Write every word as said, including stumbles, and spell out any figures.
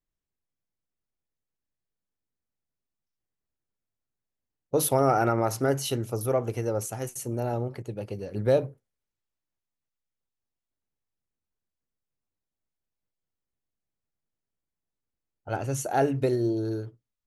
بص، هو انا انا ما سمعتش الفزوره قبل كده، بس احس ان انا ممكن تبقى كده الباب. على اساس قلب ال...